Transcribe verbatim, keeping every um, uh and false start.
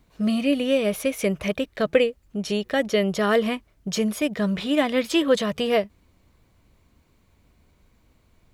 मेरे लिए ऐसे सिंथेटिक कपड़े जी का जंजाल हैं जिनसे गंभीर एलर्जी हो जाती है।